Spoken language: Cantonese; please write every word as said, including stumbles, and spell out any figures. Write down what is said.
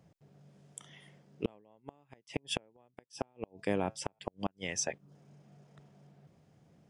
流浪貓喺清水灣碧沙路嘅垃圾桶搵野食